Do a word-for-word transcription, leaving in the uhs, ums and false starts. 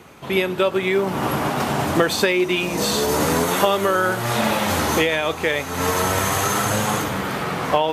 B M W, Mercedes, Hummer. Yeah, okay. All